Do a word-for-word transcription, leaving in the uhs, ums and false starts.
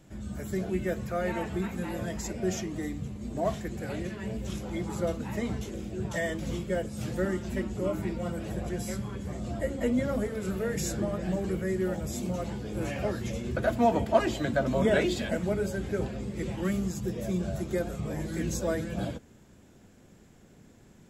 I think we got tired of beating in an exhibition game. Mark could tell you, he was on the team, and he got very ticked off. He wanted to just, and, and you know, he was a very smart motivator and a smart uh, coach. But that's more of a punishment than a motivation. Yeah, and what does it do? It brings the team together. It's like